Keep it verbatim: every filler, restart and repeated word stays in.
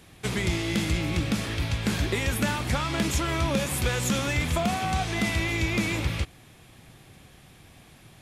Is now coming true, especially for